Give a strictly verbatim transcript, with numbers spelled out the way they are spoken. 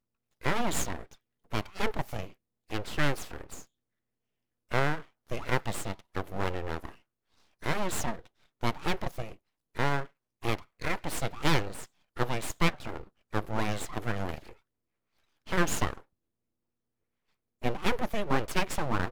I assert that empathy and transference are the opposite of one another. I assert that empathy are at opposite ends of a spectrum of ways of relating. How so? In empathy, one takes a lot